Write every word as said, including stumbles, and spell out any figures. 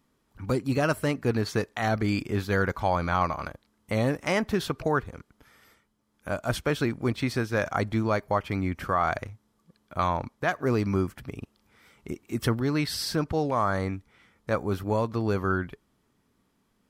But you got to thank goodness that Abby is there to call him out on it and, and to support him. Uh, especially when she says that, I do like watching you try. Um, that really moved me. It, it's a really simple line that was well delivered.